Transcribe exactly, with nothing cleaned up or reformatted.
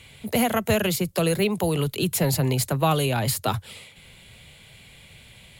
Herra Pörri sitten oli rimpuillut itsensä niistä valjaista